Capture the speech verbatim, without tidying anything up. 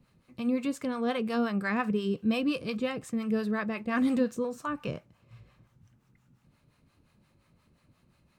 and you're just going to let it go in gravity, maybe it ejects and then goes right back down into its little socket.